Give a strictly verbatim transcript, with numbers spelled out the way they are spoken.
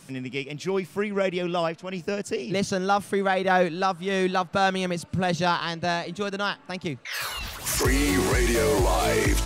in the gig. Enjoy Free Radio Live twenty thirteen. Listen, love Free Radio, love you, love Birmingham. It's a pleasure, and uh, enjoy the night. Thank you. Free Radio Live.